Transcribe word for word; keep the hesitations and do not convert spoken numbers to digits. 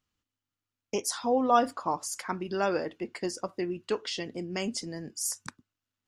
Its whole life costs can be lowered because of the reduction in maintenance.